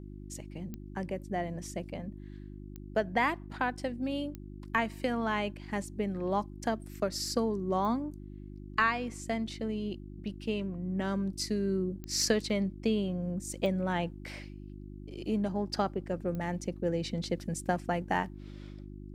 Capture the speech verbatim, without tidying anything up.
second. I'll get to that in a second. But that part of me, I feel like has been locked up for so long. I essentially became numb to certain things in like in the whole topic of romantic relationships and stuff like that.